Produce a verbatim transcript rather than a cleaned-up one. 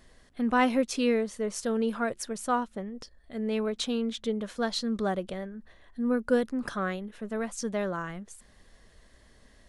And by her tears their stony hearts were softened, and they were changed into flesh and blood again, and were good and kind for the rest of their lives.